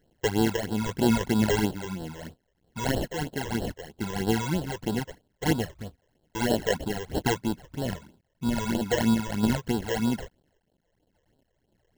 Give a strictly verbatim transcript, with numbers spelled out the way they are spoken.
Ожидание принято недоверие. Насколько же это возможно принято? Понятно. Я хотел вступить в план, но на данный момент уже не